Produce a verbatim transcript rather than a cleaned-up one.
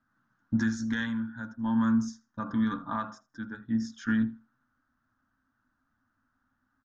This game had moments that will add to the history.